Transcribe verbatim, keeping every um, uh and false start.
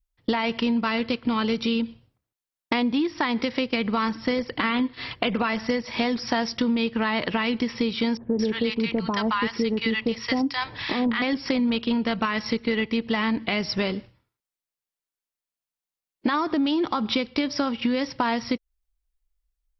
like in biotechnology. And these scientific advances and advices helps us to make right, right decisions related, related to the, to the biosecurity, biosecurity system, system and helps in making the biosecurity plan as well. Now the main objectives of U S biosecurity